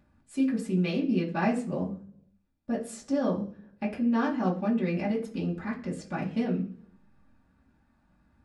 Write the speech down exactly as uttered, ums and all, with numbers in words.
Secrecy may be advisable, but still, I could not help wondering at its being practiced by him.